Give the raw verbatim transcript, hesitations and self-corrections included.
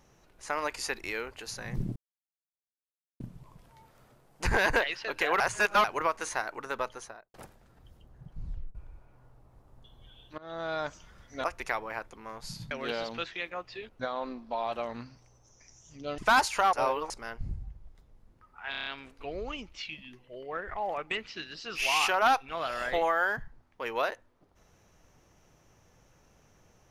Sounded like you said ew, just saying. Okay, what I said that. What about this hat? What about this hat? Uh, no. I like the cowboy hat the most. Yeah, where's yeah. this supposed to go to? Down bottom. No. Fast travel, oh, man. I'm going to whore. Oh, I've been to. This is locked. Shut up. You know that, right? Whore. Wait, what?